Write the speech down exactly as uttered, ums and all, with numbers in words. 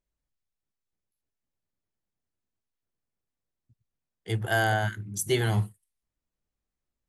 يبقى ستيفن هوكينج.